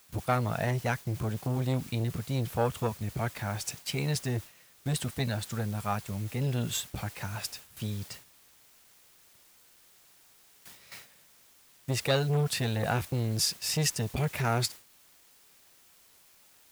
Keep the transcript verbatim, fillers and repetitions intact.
programmer af Jagten på det gode liv inde på din foretrukne podcast tjeneste, hvis du finder Studenterradioen Genlyds podcast feed. Vi skal nu til aftenens sidste podcast,